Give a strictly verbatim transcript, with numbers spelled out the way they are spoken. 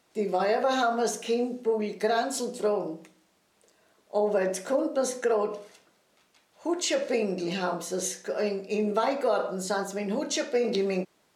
Die Weiber haben das Kind Bugel-Kranzel getragen. Aber jetzt kommt das gerade. Hutscherpindel haben sie es. In, in Weingarten sind sie mit Hutscherpindel.